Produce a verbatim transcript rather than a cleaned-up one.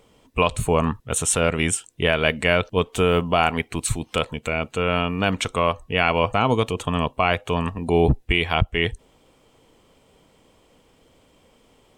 platform, ez a service jelleggel, ott bármit tudsz futtatni, tehát nem csak a Java támogatott, hanem a Python, Go, pé há pé.